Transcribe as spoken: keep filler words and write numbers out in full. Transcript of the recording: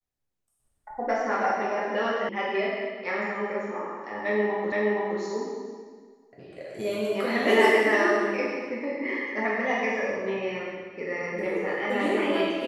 بحب اسمع بقى في الوقت دوت الهاديه. يعني مثلا ممكن اسمع اغاني ام اغاني ام كلثوم. يعني يعني بحب لها كلنا كذا أغنية. بحب لها كذا اغنيه كده، يعني زي مثلا انا كلنا يا والله. حياتي.